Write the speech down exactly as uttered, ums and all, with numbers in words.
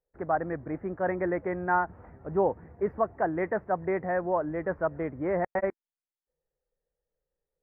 के बारे में ब्रीफिंग करेंगे। लेकिन जो इस वक्त का लेटेस्ट अपडेट है वो लेटेस्ट अपडेट ये है